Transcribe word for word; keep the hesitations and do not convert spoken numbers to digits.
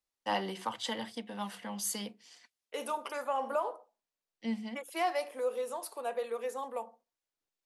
Tu as les fortes chaleurs qui peuvent influencer. Et donc le vin blanc, Mmh mh. c'est fait avec le raisin, ce qu'on appelle le raisin blanc.